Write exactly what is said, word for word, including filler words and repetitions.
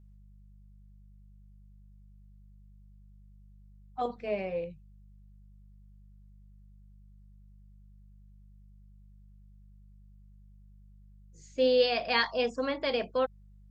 Ok. Sí, eh, eh, eso me enteré